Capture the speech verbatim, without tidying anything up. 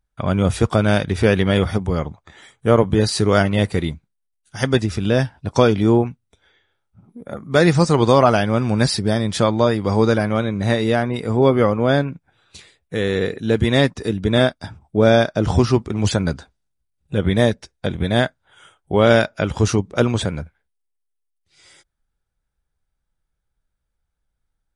أو أن يوفقنا لفعل ما يحب ويرضى. يا رب يسر وأعن يا كريم. أحبتي في الله، لقاء اليوم بقى لي فترة بدور على عنوان مناسب، يعني إن شاء الله يبقى هو ده العنوان النهائي. يعني هو بعنوان لبنات البناء والخشب المسندة. لبنات البناء والخشب المسندة.